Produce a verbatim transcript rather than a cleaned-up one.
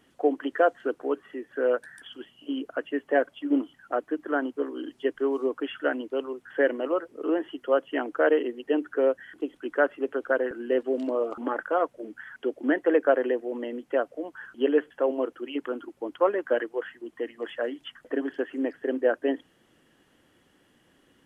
complicat să poți să susții aceste acțiuni atât la nivelul G P U-urilor cât și la nivelul fermelor, în situația în care, evident că explicațiile pe care le vom marca acum, documentele care le vom emite acum, ele stau mărturie pentru controle care vor fi ulterior și aici trebuie să fim extrem de atenți.